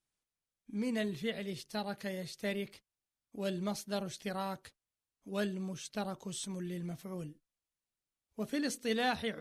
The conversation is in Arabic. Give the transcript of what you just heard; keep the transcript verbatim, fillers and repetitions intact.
من الفعل اشترك يشترك، والمصدر اشتراك، والمشترك اسم للمفعول. وفي الاصطلاح